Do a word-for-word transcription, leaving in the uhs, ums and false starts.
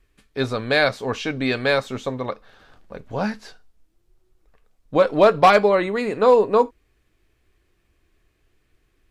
is a mess or should be a mess or something like, like what? What, what Bible are you reading? No, no.